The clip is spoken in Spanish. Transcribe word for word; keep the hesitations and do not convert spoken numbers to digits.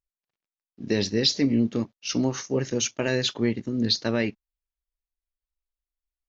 Desde este minuto sumo esfuerzos para descubrir dónde estaba y